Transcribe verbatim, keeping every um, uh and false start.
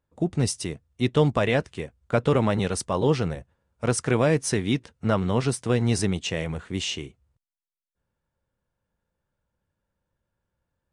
совокупности и том порядке, в котором они расположены, раскрывается вид на множество незамечаемых вещей.